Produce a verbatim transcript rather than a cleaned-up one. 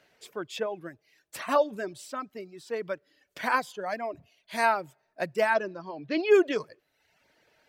for children. Tell them something. You say, but Pastor, I don't have a dad in the home. Then you do it.